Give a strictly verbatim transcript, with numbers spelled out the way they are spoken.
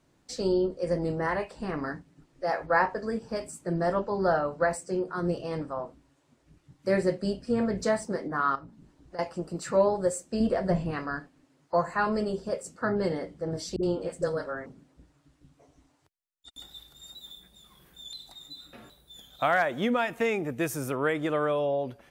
machine is a pneumatic hammer that rapidly hits the metal below, resting on the anvil. There's a B P M adjustment knob that can control the speed of the hammer or how many hits per minute the machine is delivering. All right, you might think that this is a regular old